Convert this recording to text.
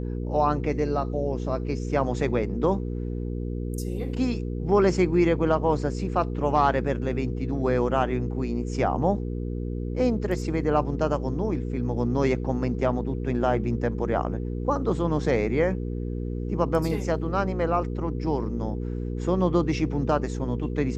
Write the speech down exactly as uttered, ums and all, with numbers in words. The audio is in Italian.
o anche della cosa che stiamo seguendo. Sì. Chi vuole seguire quella cosa si fa trovare per le ventidue, orario in cui iniziamo, entra e si vede la puntata con noi, il film con noi, e commentiamo tutto in live in tempo reale. Quando sono serie, tipo abbiamo sì. iniziato un anime l'altro giorno, sono dodici puntate, sono tutte disponibili